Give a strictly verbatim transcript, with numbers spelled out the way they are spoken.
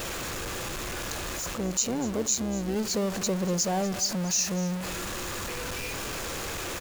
включи обычное видео где врезаются машины